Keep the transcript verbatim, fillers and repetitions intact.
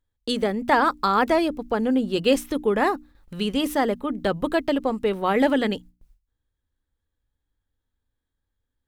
ఇదంతా ఆదాయపు పన్నుని ఎగేస్తూ కూడా విదేశాలకు డబ్బు కట్టలు పంపే వాళ్ళ వల్లనే.